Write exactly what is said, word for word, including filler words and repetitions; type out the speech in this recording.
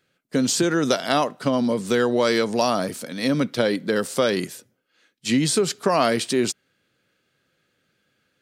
Consider the outcome of their way of life and imitate their faith. Jesus Christ is